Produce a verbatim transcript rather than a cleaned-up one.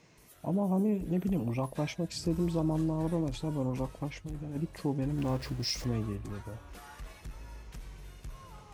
Ama hani ne bileyim uzaklaşmak istediğim zamanlarda mesela ben uzaklaşmayı denedik. Çoğu benim daha çok üstüme geliyordu.